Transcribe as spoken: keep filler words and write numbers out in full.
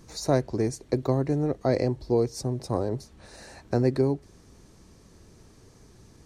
cyclist, a gardener I employed sometimes, and a girl